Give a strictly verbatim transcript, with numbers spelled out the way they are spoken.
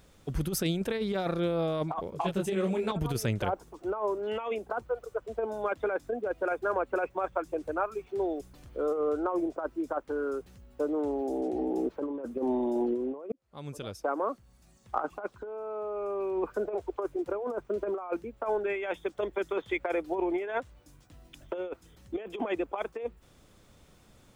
au putut să intre, iar au, cetățenii români n-au putut să intre. N-au, n-au intrat pentru că suntem același sânge, același neam, același marș al centenarului și nu uh, n-au intrat ei ca să, să, nu, să nu mergem noi. Am înțeles. Seama. Așa că suntem cu toți împreună, suntem la Albița, unde îi așteptăm pe toți cei care vor unirea să mergem mai departe